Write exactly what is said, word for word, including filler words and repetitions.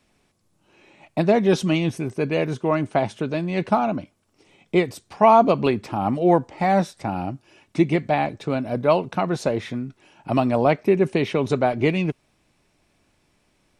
And that just means that the debt is growing faster than the economy. It's probably time, or past time, to get back to an adult conversation among elected officials about getting the